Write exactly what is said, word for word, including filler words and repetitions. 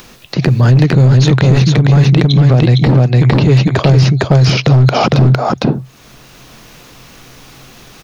Die Gemeinde gehört zur Kirchengemeinde Iwanek im Kirchenkreis Stargard.